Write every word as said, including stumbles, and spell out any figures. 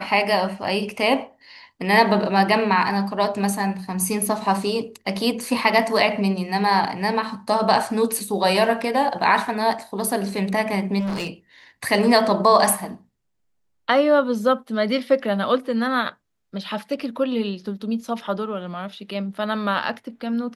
حاجة أو في أي كتاب، إن أنا ببقى مجمع، أنا قرأت مثلا خمسين صفحة فيه، أكيد في حاجات وقعت مني، إنما إنما أحطها بقى في نوتس صغيرة كده، أبقى عارفة إن أنا الخلاصة اللي فهمتها كانت منه إيه، تخليني أطبقه أسهل. ايوه بالظبط، ما دي الفكره. انا قلت ان انا مش هفتكر كل ال ثلاثمية صفحه دول ولا ما اعرفش كام، فانا لما اكتب كام نوت